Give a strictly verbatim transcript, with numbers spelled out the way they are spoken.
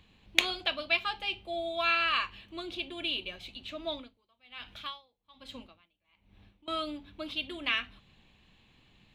มึงแต่มึงไปเข้าใจกูอ่ะมึงคิดดูดิเดี๋ยวอีกชั่วโมงนึงกูต้องไปนั่งเข้าห้องประชุมกับมันอีกแล้วมึงมึงคิดดูนะ